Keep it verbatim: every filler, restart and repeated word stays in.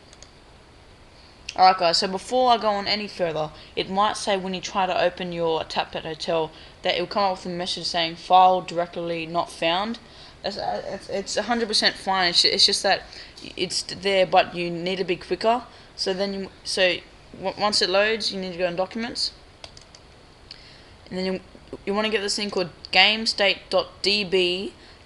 Alright guys, so before I go on any further, it might say when you try to open your TapTap Hotel that it will come up with a message saying file directly not found. It's it's one hundred percent fine. It's, it's just that it's there, but you need to be quicker. So then you so once it loads, you need to go in Documents, and then you you want to get this thing called game state dot d b